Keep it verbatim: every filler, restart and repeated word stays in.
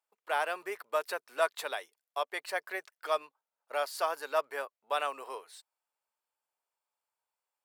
प्रारम्भिक बचत लक्ष्यलाई अपेक्षाकृत कम र सहजलभ्य बनाउनुहोस्।